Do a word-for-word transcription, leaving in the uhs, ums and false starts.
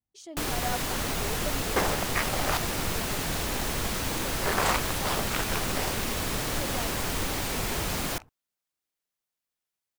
ಶನಿವಾರ